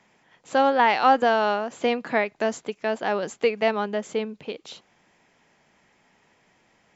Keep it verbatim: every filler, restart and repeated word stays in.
so like all the same character stickers I would stick them on the same page